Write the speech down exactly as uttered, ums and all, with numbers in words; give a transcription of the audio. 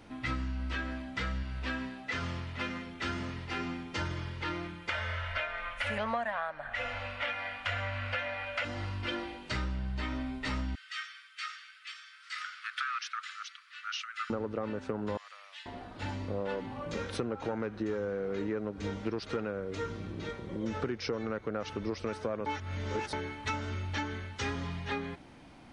Filmorama. Melodrame, film noara, crne komedije, jednog društvene priče o nekoj našoj društvenoj stvarnosti.